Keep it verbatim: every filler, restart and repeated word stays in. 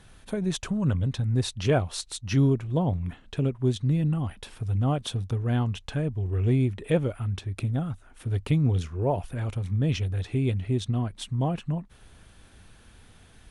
So this tournament and this jousts dured long, till it was near night, for the knights of the Round Table relieved ever unto King Arthur, for the king was wroth out of measure that he and his knights might not